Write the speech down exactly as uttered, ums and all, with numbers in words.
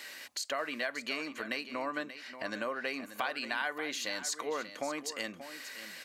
Starting every game for Nate Norman and the Notre Dame Fighting Irish and scoring points in